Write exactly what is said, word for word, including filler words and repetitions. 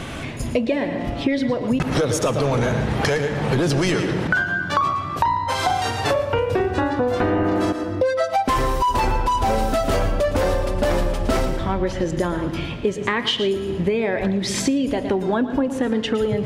Again, here's what we... You gotta stop doing that, okay? It is weird. Congress has done is actually there, and you see that the one point seven trillion